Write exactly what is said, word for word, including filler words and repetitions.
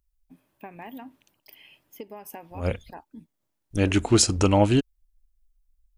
Pas mal, hein. C'est bon à savoir Ouais. tout ça. Mais du coup, ça te donne envie?